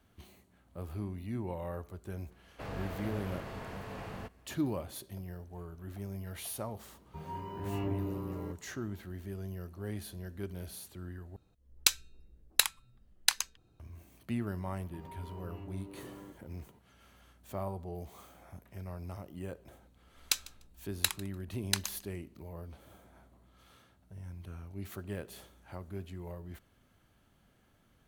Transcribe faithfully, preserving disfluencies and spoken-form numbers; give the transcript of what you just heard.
of who you are, but then revealing it to us in your word, revealing yourself, revealing your truth, revealing your grace and your goodness through your word. Be reminded, because we're weak and fallible in our not yet physically redeemed state, Lord. And uh, we forget how good you are. We